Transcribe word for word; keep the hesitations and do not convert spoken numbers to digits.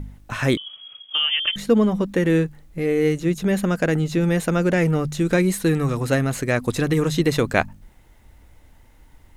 はい。私どものホテル、えー、じゅういちめいさまからにじゅうめいさまぐらいの中華議室というのがございますが、こちらでよろしいでしょうか。